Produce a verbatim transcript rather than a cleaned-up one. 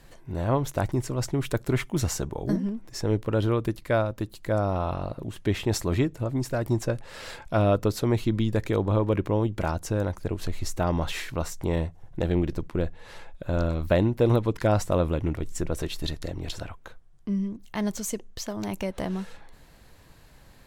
Ne, já mám státnice vlastně už tak trošku za sebou. Uh-huh. Ty se mi podařilo teďka, teďka úspěšně složit, hlavní státnice. Uh, to, co mi chybí, tak je obhajoba diplomové práce, na kterou se chystám až vlastně, nevím, kdy to půjde uh, ven, tenhle podcast, ale v lednu dva tisíce dvacet čtyři, téměř za rok. Uh-huh. A na co jsi psal, na jaké téma?